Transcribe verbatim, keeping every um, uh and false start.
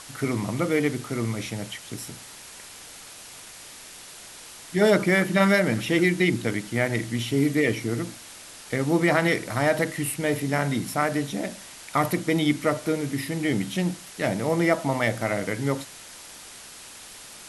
Kırılmam da böyle bir kırılma işin açıkçası. Yok yok, köye falan vermedim. Şehirdeyim tabii ki. Yani bir şehirde yaşıyorum. E, bu bir hani hayata küsme falan değil. Sadece artık beni yıprattığını düşündüğüm için yani onu yapmamaya karar verdim. Yoksa